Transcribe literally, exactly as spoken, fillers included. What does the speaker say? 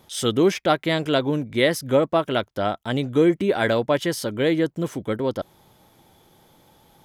सदोश टांकयांक लागून गॅस गळपाक लागता आनी गळटी आडावपाचे सगळे यत्न फुकट वतात.